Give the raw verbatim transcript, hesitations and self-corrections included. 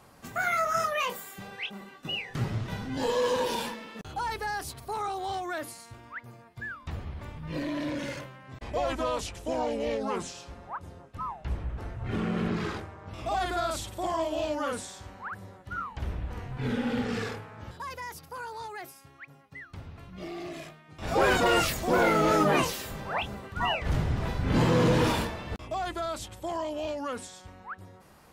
For a walrus! I've asked for a walrus! I've asked for a walrus! I've asked for a walrus! I've asked for a walrus! I've asked for a walrus! I've asked for a walrus!